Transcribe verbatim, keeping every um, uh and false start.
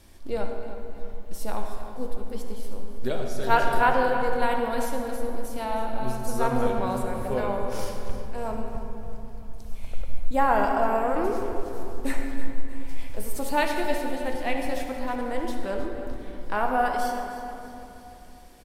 Ja, ist ja auch gut und wichtig so. Ja, ist Gra- Gerade wir kleinen Mäuschen müssen uns ja äh, zusammenmausern, genau. Ähm, ja, ähm, es ist total schwierig für mich, weil ich eigentlich ein spontaner Mensch bin, aber ich